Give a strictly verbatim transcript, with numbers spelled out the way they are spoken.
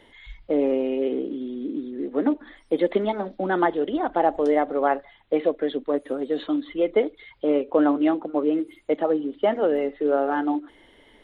Eh, y, y bueno, ellos tenían una mayoría para poder aprobar esos presupuestos. Ellos son siete, eh, con la unión, como bien estabais diciendo, de Ciudadanos